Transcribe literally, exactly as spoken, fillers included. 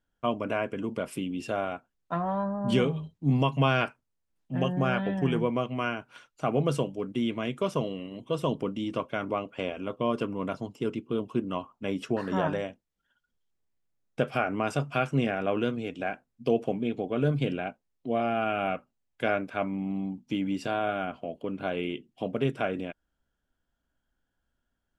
เข้ามาได้เป็นรูปแบบฟรีวีซ่าอ๋อเยอะมากอืๆมากๆผมพูดเลยว่าม มากๆถามว่ามันส่งผลดีไหมก็ส่งก็ส่งผลดีต่อการวางแผนแล้วก็จำนวนนักท่องเที่ยวที่เพิ่มขึ้นเนาะในช่วงระยะแรค่ะกแต่ผ่านมาสักพักเนี่ยเราเริ่มเห็นแล้วตัวผมเองผมก็เริ่มเห็นแล้วว่าการทำฟรีวีซ่าของคนไทยของประเทศไทยเนี่ย